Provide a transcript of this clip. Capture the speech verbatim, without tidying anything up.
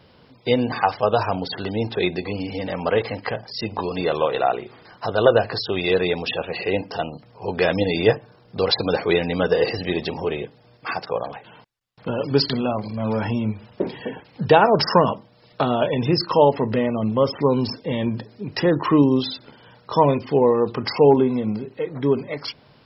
in xafadaha muslimiintu ay degan yihiin ee Mareykanka si gooniya loo ilaaliyo hadallada ka soo yeeraya musharaxiintan hogaaminaya doorashada madaxweynenimada ee xisbiga jamhuuriga maxaad ka oran lahayd Bismillah ar-Rahman ar-Rahim Donald Trump uh, in his call for ban on Muslims and Ted Cruz calling for patrolling and doing extra